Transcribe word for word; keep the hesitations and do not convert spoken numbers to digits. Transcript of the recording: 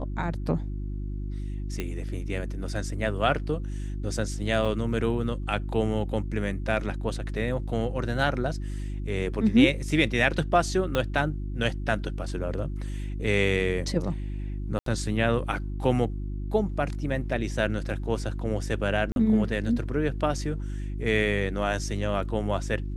harto. Sí, definitivamente nos ha enseñado harto, nos ha enseñado, número uno, a cómo complementar las cosas que tenemos, cómo ordenarlas, eh, porque uh-huh. tiene, si bien tiene harto espacio, no es, tan, no es tanto espacio, la verdad. Eh, sí, nos ha enseñado a cómo compartimentalizar nuestras cosas, cómo separarnos, uh-huh. cómo tener nuestro propio espacio, eh, nos ha enseñado a cómo hacer